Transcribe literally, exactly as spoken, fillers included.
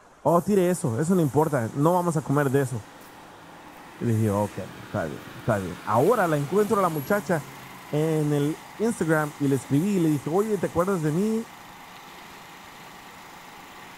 Oh, tire eso, eso no importa, no vamos a comer de eso. Y dije, ok, está bien, está bien. Ahora la encuentro a la muchacha en el Instagram y le escribí y le dije, oye, ¿te acuerdas de mí?